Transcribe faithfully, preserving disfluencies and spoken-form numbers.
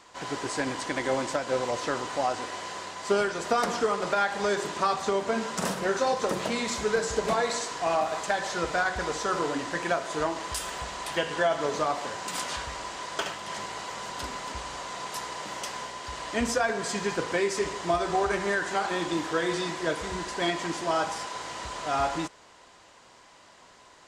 to put this in. It's going to go inside the little server closet. So there's a thumb screw on the back of the lid that pops open. There's also keys for this device uh, attached to the back of the server when you pick it up, so don't forget to grab those off there. Inside we see just a basic motherboard in here. It's not anything crazy. You've got a few expansion slots. Uh,